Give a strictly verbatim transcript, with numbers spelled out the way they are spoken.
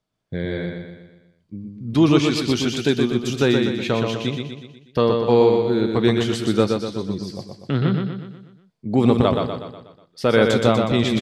Dużo się słyszy, czytaj, czytaj książki, to po, powiększysz swój zasób słownictwa. Mhm. Gówno prawda. Stary, ja czytam pięćdziesiąt